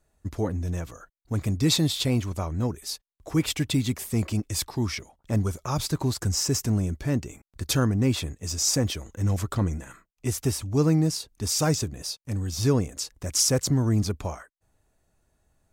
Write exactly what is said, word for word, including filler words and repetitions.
important than ever. When conditions change without notice, quick strategic thinking is crucial. And with obstacles consistently impending, determination is essential in overcoming them. It's this willingness, decisiveness, and resilience that sets Marines apart.